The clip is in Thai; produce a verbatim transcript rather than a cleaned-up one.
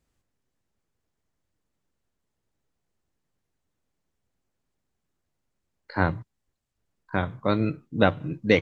ครับครับก็แบบเด็ก